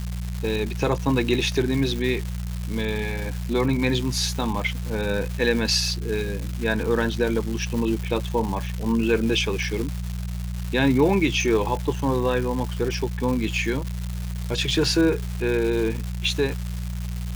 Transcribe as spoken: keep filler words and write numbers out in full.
e, bir taraftan da geliştirdiğimiz bir e, Learning Management sistem var. E, L M S e, yani öğrencilerle buluştuğumuz bir platform var. Onun üzerinde çalışıyorum. Yani yoğun geçiyor. Hafta sonu da dahil olmak üzere çok yoğun geçiyor. Açıkçası e, işte